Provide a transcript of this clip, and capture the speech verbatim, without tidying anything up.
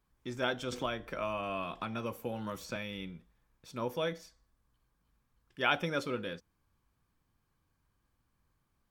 Is that just like uh, another form of saying snowflakes? Yeah, I think that's what it is.